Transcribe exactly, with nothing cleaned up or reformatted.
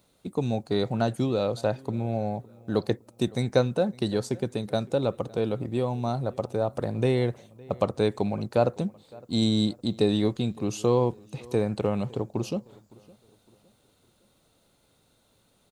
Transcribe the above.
y como que es una ayuda, o sea, es como lo que a ti te encanta, que yo sé que te encanta, la parte de los idiomas, la parte de aprender, la parte de comunicarte, y, y te digo que incluso este, dentro de nuestro curso,